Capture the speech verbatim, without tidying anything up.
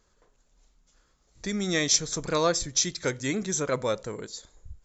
ты меня еще собралась учить как деньги зарабатывать